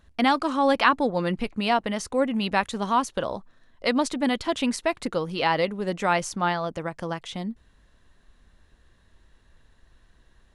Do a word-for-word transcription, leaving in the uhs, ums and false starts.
An alcoholic apple woman picked me up and escorted me back to the hospital. It must have been a touching spectacle, he added, with a dry smile at the recollection.